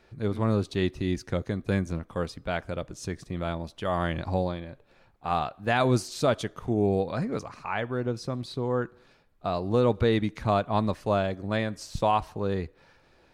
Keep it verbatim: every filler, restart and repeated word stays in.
It was one of those J T's cooking things, and of course he backed that up at sixteen by almost jarring it, holing it. Uh, that was such a cool, I think it was a hybrid of some sort, a little baby cut on the flag, lands softly.